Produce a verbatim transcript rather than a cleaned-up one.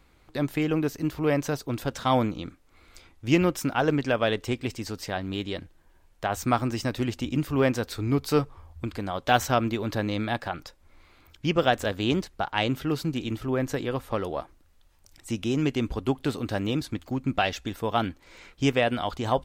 Empfehlung des Influencers und vertrauen ihm. Wir nutzen alle mittlerweile täglich die sozialen Medien. Das machen sich natürlich die Influencer zunutze und genau das haben die Unternehmen erkannt. Wie bereits erwähnt, beeinflussen die Influencer ihre Follower. Sie gehen mit dem Produkt des Unternehmens mit gutem Beispiel voran. Hier werden auch die Hauptversammlungen